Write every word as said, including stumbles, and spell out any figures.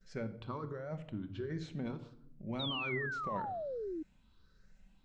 Said telegraph to J. Smith when I would start.